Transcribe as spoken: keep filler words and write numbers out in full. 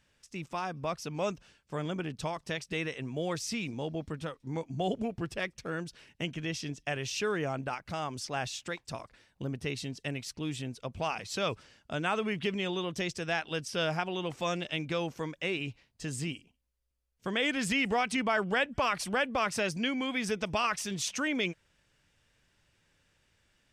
sixty-five bucks a month for unlimited talk, text, data, and more. See Mobile Protect, Mobile Protect terms and conditions at Asurion.com slash straight talk. Limitations and exclusions apply. So uh, now that we've given you a little taste of that, let's uh, have a little fun and go from A to Z. From A to Z, brought to you by Redbox. Redbox has new movies at the box and streaming.